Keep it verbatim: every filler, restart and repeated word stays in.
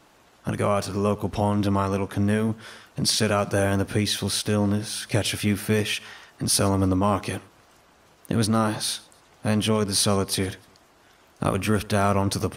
I'd go out to the local pond in my little canoe and sit out there in the peaceful stillness, catch a few fish, and sell them in the market. It was nice. I enjoyed the solitude. I would drift out onto the